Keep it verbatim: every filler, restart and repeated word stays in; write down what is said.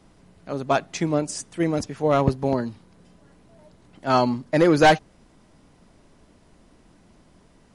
That was about two months, three months before I was born. Um, and it was actually